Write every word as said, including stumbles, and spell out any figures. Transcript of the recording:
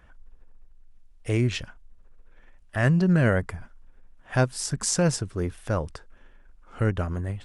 Asia and America have successively felt her domination.